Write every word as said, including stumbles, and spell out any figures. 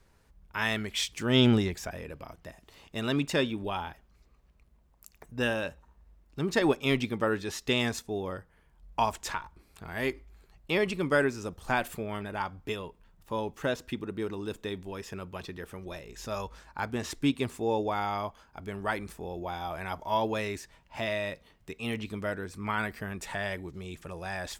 I am extremely excited about that. And let me tell you why. The let me tell you what Energy Converters just stands for off top. All right. Energy Converters is a platform that I built for oppressed people to be able to lift their voice in a bunch of different ways. So I've been speaking for a while, I've been writing for a while, and I've always had the Energy Converters moniker and tag with me for the last